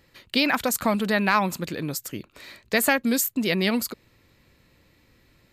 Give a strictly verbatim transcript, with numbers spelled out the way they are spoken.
gehen auf das Konto der Nahrungsmittelindustrie. Deshalb müssten die Ernährungs